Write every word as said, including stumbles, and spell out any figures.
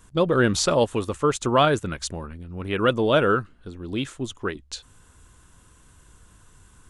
Milbury himself was the first to rise the next morning, and when he had read the letter, his relief was great.